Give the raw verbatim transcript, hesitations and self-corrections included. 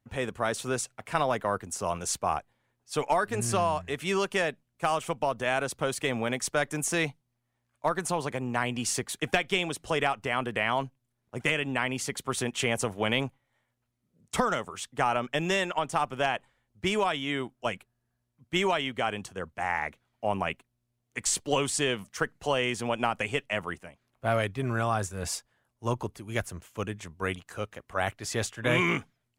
pay the price for this. I kind of like Arkansas in this spot. So Arkansas, mm. if you look at college football data's post-game win expectancy, Arkansas was like a ninety-six. If that game was played out down to down, like they had a ninety-six percent chance of winning. Turnovers got them. And then on top of that, B Y U, like, B Y U got into their bag on, like, explosive trick plays and whatnot. They hit everything. By the way, I didn't realize this. Local, t- we got some footage of Brady Cook at practice yesterday. Mm.